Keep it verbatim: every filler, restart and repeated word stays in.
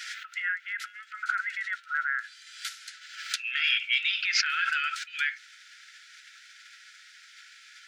ये दोनों बंद करने के लिए बोले हैं। नहीं, इन्हीं के साथ आपको